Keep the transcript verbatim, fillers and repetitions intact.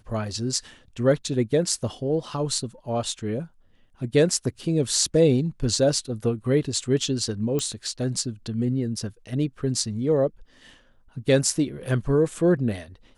enterprises directed against the whole house of Austria, against the King of Spain, possessed of the greatest riches and most extensive dominions of any prince in Europe, against the Emperor Ferdinand,